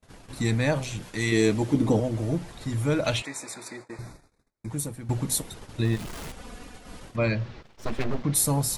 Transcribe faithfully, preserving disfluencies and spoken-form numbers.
qui émergent et beaucoup de grands groupes qui veulent acheter ces sociétés. Du coup, ça fait beaucoup de sens. Les... Ouais, ça fait beaucoup de sens